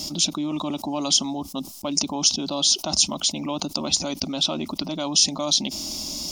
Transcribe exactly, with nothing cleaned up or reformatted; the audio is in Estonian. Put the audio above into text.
majandusega julgeoleku vallas on muutnud Balti koostöö taas tähtsamaks ning loodetavasti aitab meie saadikute tegevus siin kaasa ning